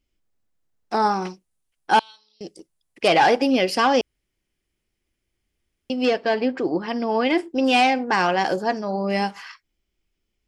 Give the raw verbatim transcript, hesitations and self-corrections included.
Ờ, ờ, cái đó thì tìm hiểu sau thì cái việc ờ, lưu trú Hà Nội đó mình nghe bảo là ở Hà Nội